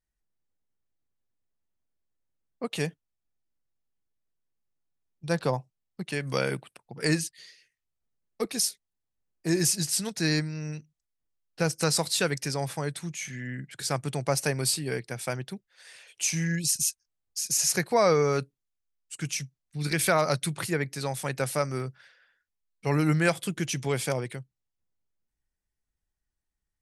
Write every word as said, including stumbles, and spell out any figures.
OK. D'accord. OK, bah, écoute, pourquoi pas. Et s OK s et et si sinon tu es, mmh, ta ta sortie avec tes enfants et tout, tu parce que c'est un peu ton passe-time aussi avec ta femme et tout. Tu ce ce ce ce serait quoi, heu, ce que tu voudrais faire à à tout prix avec tes enfants et ta femme, heu, genre le le meilleur truc que tu pourrais faire avec eux?